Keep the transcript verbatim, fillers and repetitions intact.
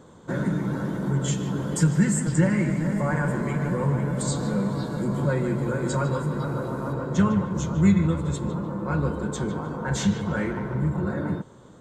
which to this day, if I ever meet grown-ups uh, who play ukuleles, I love them. John really loved this one. I loved her too. And she played ukulele.